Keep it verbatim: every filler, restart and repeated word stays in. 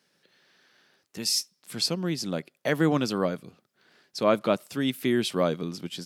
There's, for some reason, like, everyone is a rival. So I've got three fierce rivals, which is